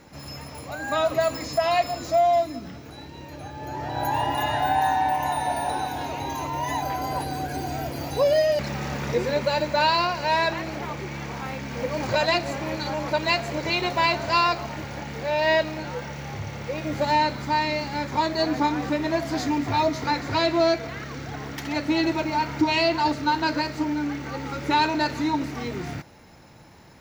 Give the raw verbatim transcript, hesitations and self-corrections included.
Unglaublich steigen schon! Wir sind jetzt alle da ähm, mit unserer letzten, in unserem letzten Redebeitrag. Ähm, eben zwei äh, Freundinnen vom Feministischen und Frauenstreik Freiburg. Sie erzählen über die aktuellen Auseinandersetzungen im Sozial- und Erziehungsdienst.